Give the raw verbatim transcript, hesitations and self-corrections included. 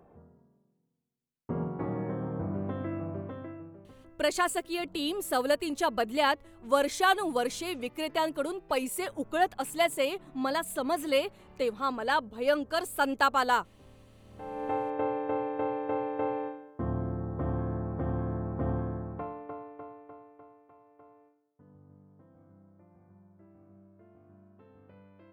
प्रशासकीय टीम सवलतींच्या बदल्यात वर्षानुवर्षे विक्रेत्यांकडून पैसे उकळत असल्याचे मला समजले तेव्हा मला भयंकर संताप आला.